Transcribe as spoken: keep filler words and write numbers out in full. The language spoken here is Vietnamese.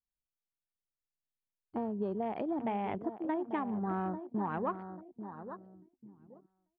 À, vậy là ý là bà thích lấy chồng ờ, ngoại quốc.